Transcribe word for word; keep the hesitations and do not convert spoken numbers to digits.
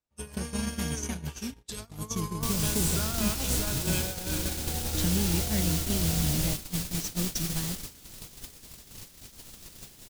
在光电相机来记录用户的地态行为。成立于二零一零年的 N S O 集团